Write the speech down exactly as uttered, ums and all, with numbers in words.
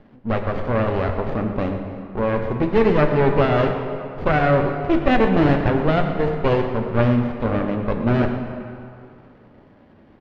like Australia or something, where it's the beginning of your day. So keep that in mind. I love this day for brainstorming, but not